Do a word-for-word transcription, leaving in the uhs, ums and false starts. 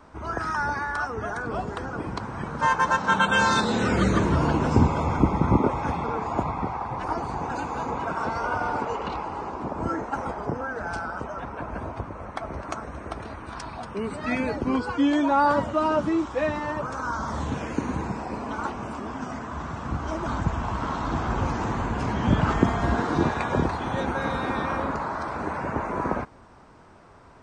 Tout ce qui n'a pas été.